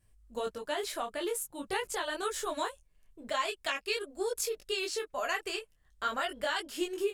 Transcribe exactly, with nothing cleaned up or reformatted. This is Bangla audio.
গতকাল সকালে স্কুটার চালানোর সময় গায়ে কাকের গু ছিটকে এসে পড়াতে আমার গা ঘিনঘিন